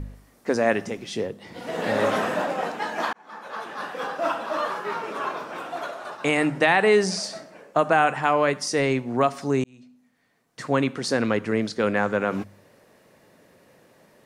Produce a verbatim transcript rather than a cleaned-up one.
because I had to take a shit. And, and that is about how I'd say roughly twenty percent of my dreams go now that I'm